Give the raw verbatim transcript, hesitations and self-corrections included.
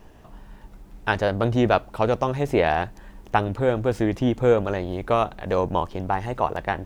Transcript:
อาจจะบางทีแบบเขาจะต้องให้เสียตังค์เพิ่มเพื่อซื้อที่เพิ่มอะไรอย่างนี้ก็เดี๋ยวหมอเขียนใบให้ก่อนละกัน